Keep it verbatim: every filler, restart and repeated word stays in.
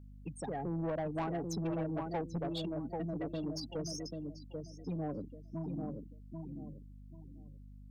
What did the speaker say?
exactly yeah. what I want it to be. I want it to be, and everything is just, you know, you know, you know.